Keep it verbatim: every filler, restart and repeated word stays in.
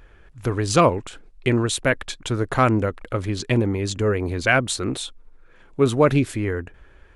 The result, in respect to the conduct of his enemies during his absence, was what he feared.